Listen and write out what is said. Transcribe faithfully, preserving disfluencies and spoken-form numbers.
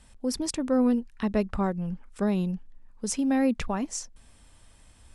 Was Mister Berwin, I beg pardon, Vrain, was he married twice?